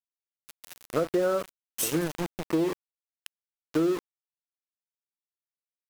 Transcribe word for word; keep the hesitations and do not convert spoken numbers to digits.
vingt et un rue Boucoutet, deux